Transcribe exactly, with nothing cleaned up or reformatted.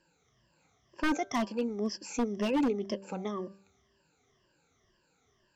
Further tightening moves seem very limited for now.